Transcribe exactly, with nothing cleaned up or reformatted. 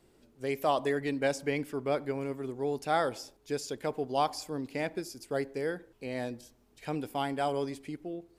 They thought they were getting best bang for buck going over to the Royal Towers, just a couple blocks from campus. It's right there. And come to find out, all these people